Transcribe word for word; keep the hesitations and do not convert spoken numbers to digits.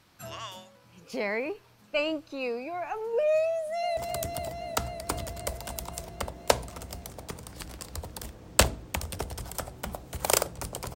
Hello? Jerry, thank you. You're amazing!